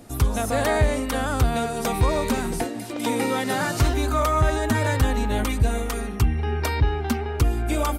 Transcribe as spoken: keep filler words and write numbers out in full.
Say now, don't lose focus. You are not typical, you're not an ordinary girl. You are